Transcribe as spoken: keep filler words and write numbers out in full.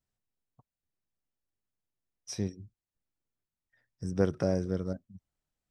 Sí, es verdad, es verdad.